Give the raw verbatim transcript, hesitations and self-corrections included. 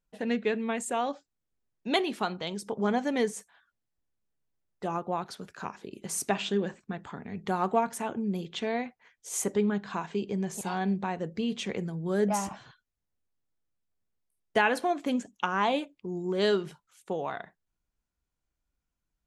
and I've given myself many fun things, but one of them is dog walks with coffee, especially with my partner. Dog walks out in nature, sipping my coffee in the yeah. sun by the beach or in the woods. Yeah. That is one of the things I live for.